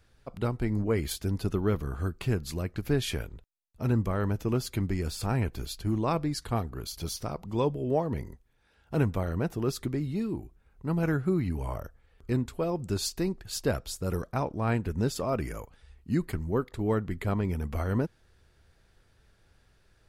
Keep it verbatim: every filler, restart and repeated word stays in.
Stop dumping waste into the river her kids like to fish in. An environmentalist can be a scientist who lobbies Congress to stop global warming. An environmentalist could be you, no matter who you are. In twelve distinct steps that are outlined in this audio, you can work toward becoming an environment.